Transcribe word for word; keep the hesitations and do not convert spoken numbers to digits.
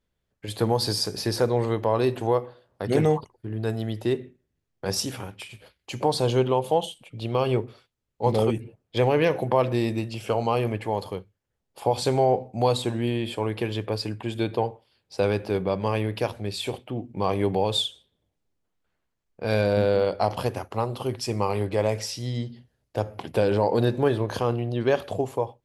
Justement, c'est ça c'est ça dont je veux parler, tu vois, à Mais quel non. point c'est l'unanimité. Bah si, enfin, tu, tu penses à un jeu de l'enfance, tu te dis Mario. Bah Entre, oui. j'aimerais bien qu'on parle des, des différents Mario, mais tu vois, entre eux. Forcément, moi, celui sur lequel j'ai passé le plus de temps, ça va être euh, bah, Mario Kart, mais surtout Mario Bros. Euh, après, t'as plein de trucs, tu sais, Mario Galaxy. T'as, t'as- genre, honnêtement, ils ont créé un univers trop fort.